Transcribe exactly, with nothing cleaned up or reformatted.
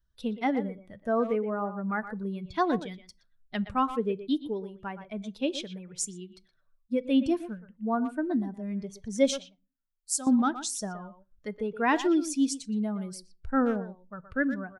became evident that though they were all remarkably intelligent, and profited equally by the education they received, yet they differed one from another in disposition, so much so that they gradually ceased to be known as Pearl or Primrose,